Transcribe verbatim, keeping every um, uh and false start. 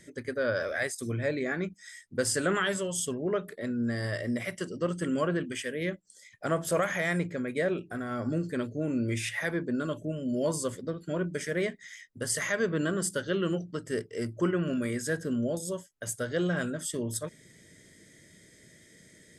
انت كده عايز تقولها لي يعني. بس اللي انا عايز اوصله لك ان ان حته اداره الموارد البشريه، انا بصراحه يعني كمجال انا ممكن اكون مش حابب ان انا اكون موظف اداره موارد بشريه، بس حابب ان انا استغل نقطه كل مميزات الموظف استغلها لنفسي ولصالحي.